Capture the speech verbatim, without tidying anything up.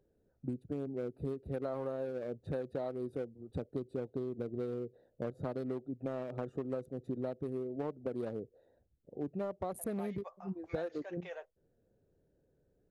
बीच में खे, खेला हो रहा है, छह चार ये सब छक्के चौके लग रहे हैं और सारे लोग इतना हर्षोल्लास में चिल्लाते हैं, बहुत बढ़िया है। उतना पास से नहीं मिलता है लेकिन